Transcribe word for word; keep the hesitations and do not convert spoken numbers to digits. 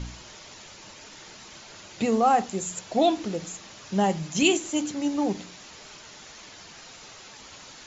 Пилатес комплекс на десять минут.